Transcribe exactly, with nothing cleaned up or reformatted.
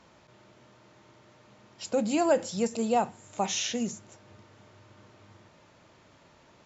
что делать если я фашист